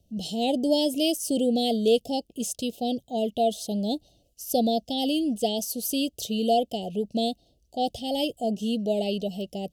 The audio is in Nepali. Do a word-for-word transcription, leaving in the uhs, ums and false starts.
भारद्वाजले सुरुमा लेखक स्टिफन अल्टरसँग समकालीन जासुसी थ्रिलरका रूपमा कथालाई अघि बढाइरहेका